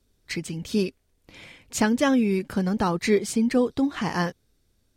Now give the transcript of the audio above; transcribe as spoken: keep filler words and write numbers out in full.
持警惕。强降雨可能导致新州东海岸